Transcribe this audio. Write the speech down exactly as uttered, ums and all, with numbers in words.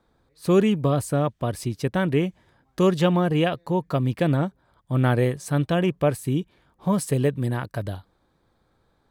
ᱥᱚᱨᱤᱵᱟᱥᱟ ᱯᱟᱹᱨᱥᱤ ᱪᱮᱛᱟᱱᱨᱮ ᱛᱚᱨᱡᱚᱢᱟ ᱨᱮᱭᱟᱜ ᱠᱚ ᱠᱟᱹᱢᱤ ᱠᱟᱱᱟ, ᱚᱱᱟᱨᱮ ᱥᱟᱱᱛᱟᱲᱤ ᱯᱟᱹᱨᱥᱤ ᱦᱚᱸ ᱥᱮᱞᱮᱫ ᱢᱮᱱᱟᱜ ᱟᱠᱟᱫᱟ ᱾